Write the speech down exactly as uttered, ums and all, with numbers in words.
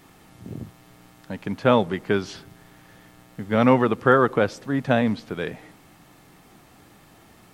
I can tell because we've gone over the prayer requests three times today.